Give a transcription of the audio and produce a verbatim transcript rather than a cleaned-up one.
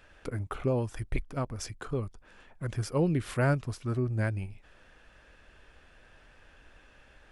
and clothes he picked up as he could, and his only friend was little Nanny.